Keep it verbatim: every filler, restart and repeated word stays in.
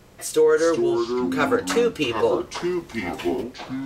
Next order will cover two people. Cover two people.